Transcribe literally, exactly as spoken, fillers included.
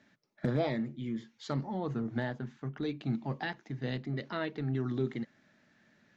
Then use some other method for clicking or activating the item you're looking at.